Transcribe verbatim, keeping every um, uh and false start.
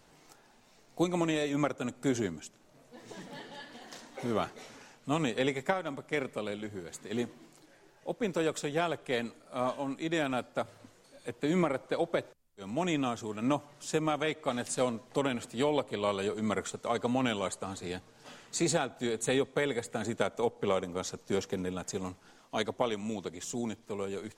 Kuinka moni ei ymmärtänyt kysymystä? Hyvä. No niin, eli käydäänpä kertaalleen lyhyesti. Eli opintojakson jälkeen äh, on ideana, että, että ymmärrätte opettajien moninaisuuden. No, se mä veikkaan, että se on todennäköisesti jollakin lailla jo ymmärryksessä, että aika monenlaistahan siihen sisältyy. Että se ei ole pelkästään sitä, että oppilaiden kanssa työskennellään, että siellä on aika paljon muutakin suunnittelua ja